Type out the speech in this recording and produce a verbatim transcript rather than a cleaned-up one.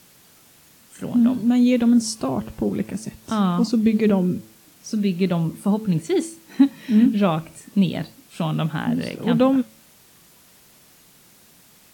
från mm, dem. Man ger dem en start på olika sätt. Ja. Och så bygger de... Så bygger de förhoppningsvis mm. rakt ner från de här kanterna. Och de